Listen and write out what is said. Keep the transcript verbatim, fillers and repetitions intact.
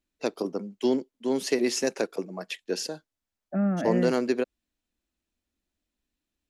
takıldım. Dune, Dune serisine takıldım açıkçası. Aa, Son evet. dönemde biraz